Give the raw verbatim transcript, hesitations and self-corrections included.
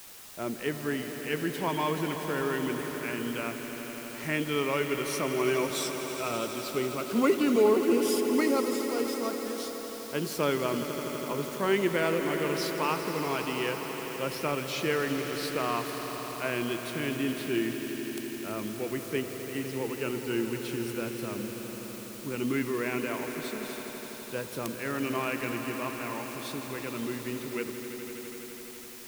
Um, every every time I was in a prayer room and, and uh, handed it over to someone else uh, this week, like, can we do more of this? Can we have a space like this? And so um, I was praying about it, and I got a spark of an idea that I started sharing with the staff, and it turned into um, what we think is what we're going to do, which is that um, we're going to move around our offices. That um, Erin and I are going to give up our offices. We're going to move into where the